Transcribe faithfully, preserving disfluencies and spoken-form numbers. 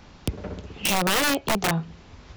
живая еда